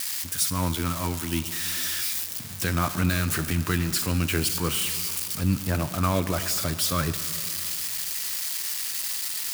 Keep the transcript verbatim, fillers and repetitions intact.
The Samoans are going to overly, they're not renowned for being brilliant scrummagers, but, you know, an All Blacks type side.